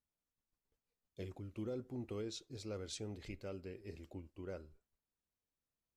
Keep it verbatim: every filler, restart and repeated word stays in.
El Cultural punto es es la versión digital de El Cultural.